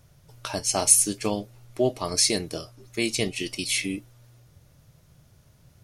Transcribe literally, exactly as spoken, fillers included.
堪萨斯州波旁县的非建制地区。